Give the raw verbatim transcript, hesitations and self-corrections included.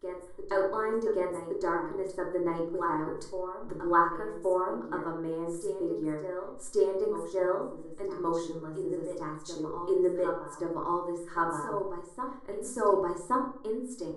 against the outlined against the darkness of the night without, the blacker form of a man's figure, standing still and motionless as a statue in the midst of all this hubbub. And so by some instinct,